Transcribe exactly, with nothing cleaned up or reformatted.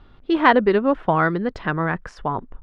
He had a bit of a farm in the tamarack swamp.